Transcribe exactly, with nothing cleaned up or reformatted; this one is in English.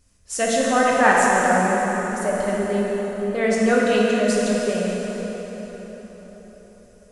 Set your heart at rest, my darling, he said tenderly. There is no danger of such a thing.